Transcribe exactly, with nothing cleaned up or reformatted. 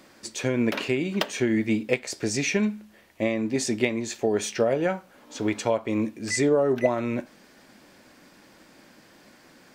Turn the key to the X position, and this again is for Australia, so we type in zero one